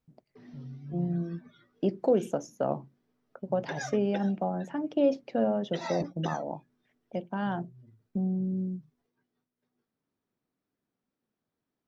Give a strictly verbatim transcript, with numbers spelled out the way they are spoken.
음. 음, 잊고 있었어. 그거 다시 한번 상기시켜줘서 고마워. 내가 음,